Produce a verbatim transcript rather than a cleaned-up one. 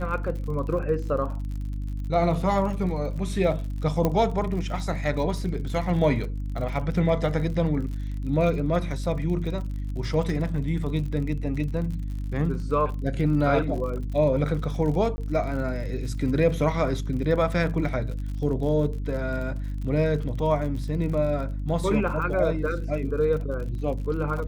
معاك كانت في مطروح ايه الصراحه؟ لا انا بصراحه رحت م- بص هي كخروجات برضو مش احسن حاجه، هو بس ب- بصراحه الميه انا حبيت الميه بتاعتها جدا، والميه الميه تحسها بيور كده، والشواطئ هناك نظيفه جدا جدا جدا، فاهم. بالظبط. لكن آه، ك- ايوه ايوه. اه لكن كخروجات لا، انا اسكندريه بصراحه، اسكندريه بقى فيها كل حاجه، خروجات آه، مولات، مطاعم، سينما، مصيف كل برضو حاجه هتلاقيها عايز، في ايوه اسكندريه فعلا. بالظبط. كل حاجه